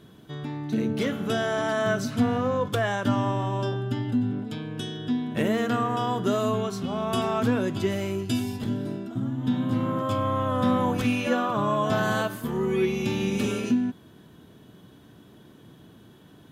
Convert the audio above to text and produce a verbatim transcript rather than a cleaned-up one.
to give us hope at all. In all those harder days, oh, we all are free.